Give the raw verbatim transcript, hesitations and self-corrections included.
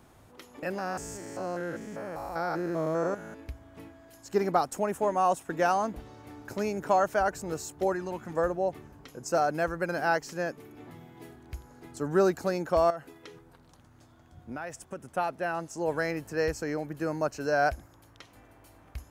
It's getting about twenty-four miles per gallon. Clean Carfax in the sporty little convertible. It's uh, never been in an accident. It's a really clean car. Nice to put the top down. It's a little rainy today, so you won't be doing much of that.